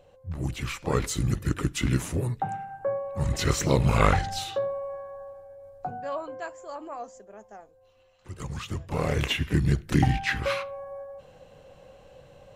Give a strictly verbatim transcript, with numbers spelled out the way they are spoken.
Будешь пальцами тыкать телефон, он тебя сломается. Да он так сломался, братан. Потому что пальчиками тычешь.